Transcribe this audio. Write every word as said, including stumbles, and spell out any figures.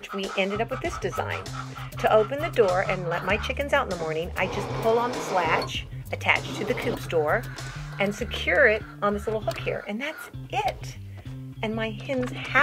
we ended up with this design. To open the door and let my chickens out in the morning, I just pull on this latch attached to the coop's door and secure it on this little hook here, and that's it. And my hens have